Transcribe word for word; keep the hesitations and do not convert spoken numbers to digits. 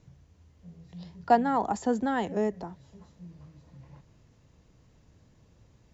канал осознай это